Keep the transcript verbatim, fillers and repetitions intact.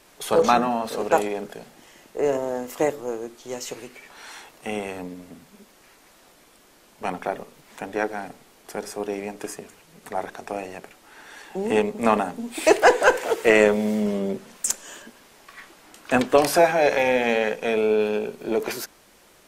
Su hermano sobreviviente. Un frère qui a survécu. Eh, bueno, claro, tendría que ser sobreviviente si la rescató a ella, pero... Eh, no, nada. eh, entonces, eh, el, lo que sucede